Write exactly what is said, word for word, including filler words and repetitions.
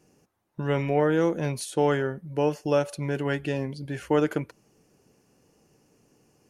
Ramorio and Sawyer both left midway games before the completion of the season.